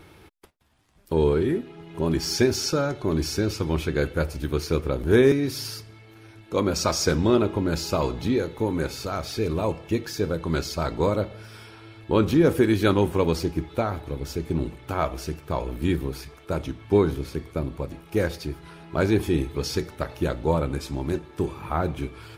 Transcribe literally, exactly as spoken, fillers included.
Oi, com licença, com licença, vamos chegar perto de você outra vez. Começar a semana, começar o dia, começar, sei lá o que que você vai começar agora. Bom dia, feliz dia novo para você que tá, para você que não tá, você que tá ao vivo, você que tá depois, você que tá no podcast. Mas enfim, você que tá aqui agora, nesse momento, do rádio,